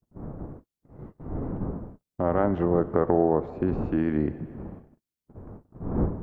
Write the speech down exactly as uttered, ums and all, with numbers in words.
оранжевая корова все серии.